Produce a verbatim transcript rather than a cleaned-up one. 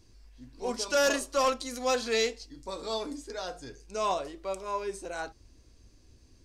У cztery stolki złożyć. I po gołej sracy. No, i po gołej sracy.